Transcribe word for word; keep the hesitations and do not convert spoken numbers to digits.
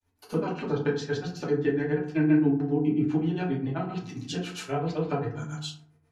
Totes les espècies d'aquest gènere tenen un bulb i fulles lineals i xefes alçades.